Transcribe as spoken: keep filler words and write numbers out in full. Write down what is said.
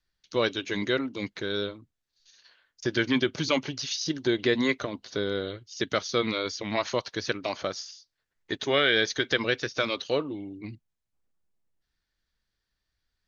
sport et de jungle. Donc, euh, c'est devenu de plus en plus difficile de gagner quand euh, ces personnes euh, sont moins fortes que celles d'en face. Et toi, est-ce que tu aimerais tester un autre rôle ou...